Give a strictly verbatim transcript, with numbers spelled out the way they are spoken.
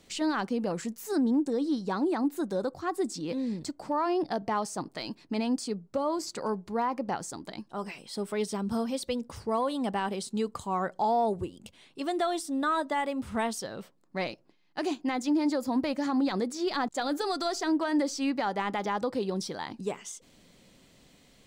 生啊可以表示自鸣得意、洋洋自得的夸自己。嗯、to crowing about something, meaning to boast or brag about something. Okay, so for example, he's been crowing about his new car all week, even though it's not that impressive. Right.OK, 那今天就从贝克汉姆养的鸡啊，讲了这么多相关的习语表达，大家都可以用起来。Yes.